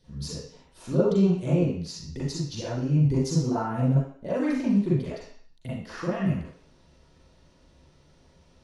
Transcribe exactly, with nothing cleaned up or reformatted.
floating eggs, bits of jelly and bits of lime, everything he could get, and cramming